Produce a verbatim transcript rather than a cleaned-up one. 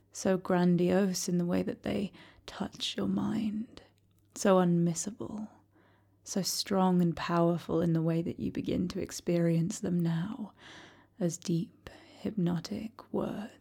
so grandiose in the way that they touch your mind, so unmissable, so strong and powerful in the way that you begin to experience them now as deep, hypnotic words.